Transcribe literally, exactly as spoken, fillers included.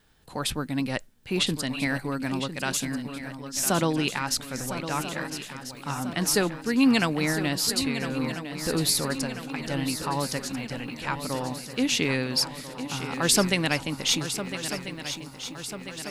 Of course, we're going to get patients in here who are going to look at us and subtly ask for the white doctor. Um, and so bringing an awareness to those sorts of identity politics and identity capital issues uh, are something that I think that she